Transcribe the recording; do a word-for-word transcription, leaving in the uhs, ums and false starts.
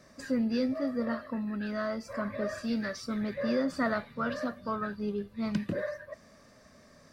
Descendientes de las comunidades campesinas sometidas a la fuerza por los dirigentes.